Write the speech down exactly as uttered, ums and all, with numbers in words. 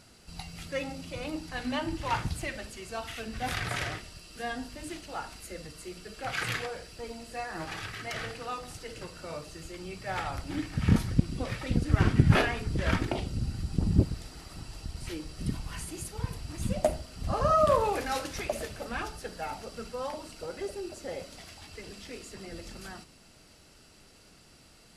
Thinking and mental activity is often better than physical activity. They've got to work things out. Make little obstacle courses in your garden. Put things around, hide them. See, what's this one? What's this? Oh, and all the treats have come out of that, but the ball's good, isn't it? I think the treats have nearly come out.